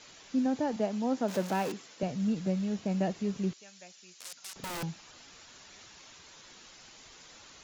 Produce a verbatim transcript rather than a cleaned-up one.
He noted that most of the bikes that meet the new standards use lithium batteries for cost.